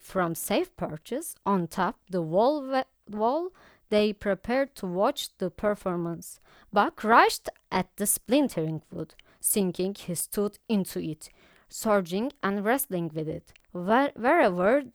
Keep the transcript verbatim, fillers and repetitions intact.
From safe perches on top the wall, wall they prepared to watch the performance. Buck rushed at the splintering wood, sinking his tooth into it, surging and wrestling with it. Where, wherever